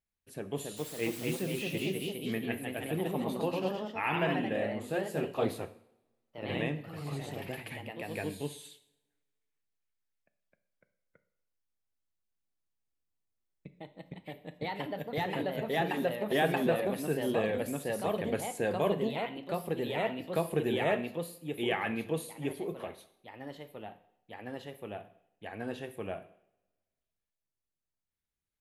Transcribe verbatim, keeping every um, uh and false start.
مسلسل. بص بص يوسف الشريف من ألفين وخمستاشر عمل مسلسل قيصر. تمام. المسلسل ده كان كان بص يعني احنا في يعني احنا في يعني احنا في يعني احنا في نفس ال بس برضه بس برضه يعني كفر دلهاب كفر دلهاب يعني بص يعني بص يفوق القيصر. يعني انا شايفه لا يعني انا شايفه لا يعني انا شايفه لا